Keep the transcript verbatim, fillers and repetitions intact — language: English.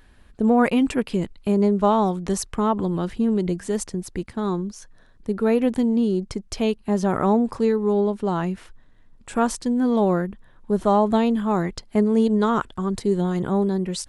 The more intricate and involved this problem of human existence becomes, the greater the need to take as our own clear rule of life, "Trust in the Lord with all thine heart, and lean not unto thine own understanding."